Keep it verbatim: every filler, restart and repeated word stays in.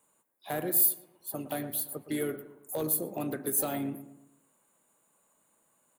Harris sometimes appeared also on the design.